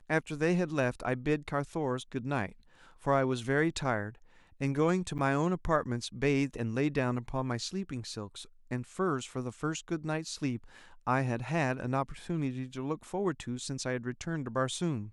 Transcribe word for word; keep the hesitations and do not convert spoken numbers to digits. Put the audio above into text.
After they had left, I bid Carthoris good night, for I was very tired, and going to my own apartments, bathed and lay down upon my sleeping silks and furs for the first good night's sleep I had had an opportunity to look forward to since I had returned to Barsoom.